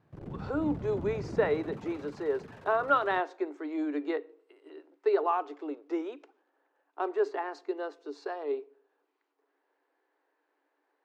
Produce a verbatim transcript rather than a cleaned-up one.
Who do we say that Jesus is? I'm not asking for you to get theologically deep. I'm just asking us to say,